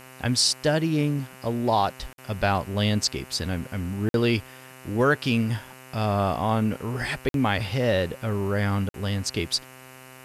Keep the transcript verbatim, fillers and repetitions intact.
I'm studying a lot about landscapes, and I'm, I'm really working uh, on wrapping my head around landscapes.